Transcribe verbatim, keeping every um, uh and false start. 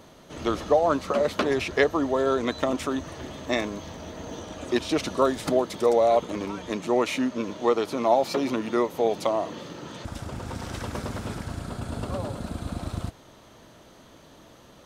There's gar and trash fish everywhere in the country, and it's just a great sport to go out and enjoy shooting, whether it's in the off season or you do it full time.